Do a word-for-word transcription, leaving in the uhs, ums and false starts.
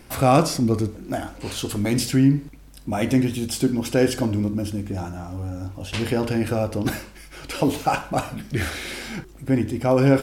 gaat. Omdat het, nou ja, het wordt een soort van mainstream. Maar ik denk dat je het stuk nog steeds kan doen. Dat mensen denken, ja nou, uh, als je er geld heen gaat, dan, dan laat maar. Ik weet niet, ik hou heel erg